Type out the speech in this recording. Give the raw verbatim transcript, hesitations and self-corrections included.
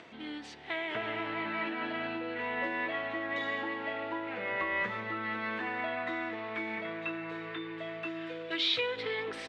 his hair. A shooting